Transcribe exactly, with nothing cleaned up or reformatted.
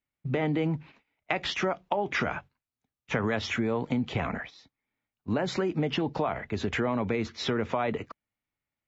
Bending Extra-Ultra Terrestrial Encounters. Leslie Mitchell Clark is a Toronto-based certified